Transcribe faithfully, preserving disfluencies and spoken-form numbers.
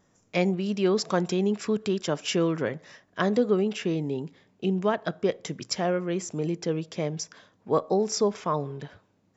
and videos containing footage of children undergoing training in what appeared to be terrorist military camps were also found.